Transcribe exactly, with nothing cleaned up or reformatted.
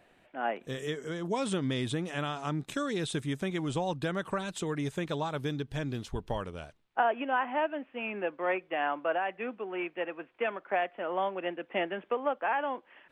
Right. It, it was amazing, and I, I'm curious if you think it was all Democrats, or do you think a lot of independents were part of that? Uh, you know, I haven't seen the breakdown, but I do believe that it was Democrats along with independents. But look, I don't